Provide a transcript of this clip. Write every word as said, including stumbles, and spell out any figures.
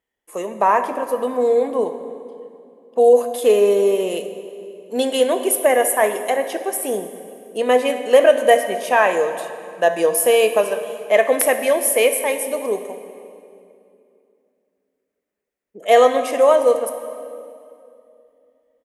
Foi um baque para todo mundo, porque ninguém nunca espera sair. Era tipo assim, imagina, lembra do Destiny Child, da Beyoncé? Era como se a Beyoncé saísse do grupo. Ela não tirou as outras.